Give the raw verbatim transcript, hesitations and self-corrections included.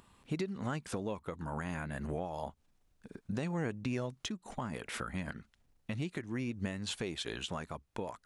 He didn't like the look of Moran and Wall. They were a deal too quiet for him, and he could read men's faces like a book.